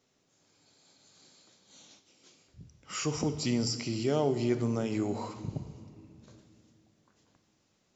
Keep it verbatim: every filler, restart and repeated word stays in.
шуфутинский я уеду на юг